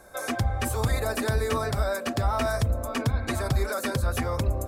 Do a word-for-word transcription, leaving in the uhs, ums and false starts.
Subir hacia el y volver, ya ves, y sentir la sensación.